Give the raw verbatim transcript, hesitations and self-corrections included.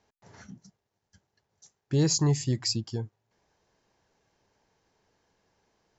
песни фиксики